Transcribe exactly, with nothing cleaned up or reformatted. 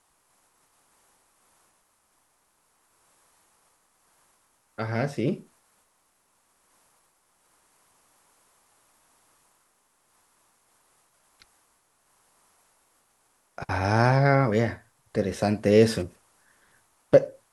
Ajá, sí. Ah, vea, interesante eso.